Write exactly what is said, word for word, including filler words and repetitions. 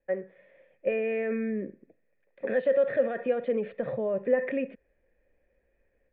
רשתות חברתיות שנפתחות, להקליט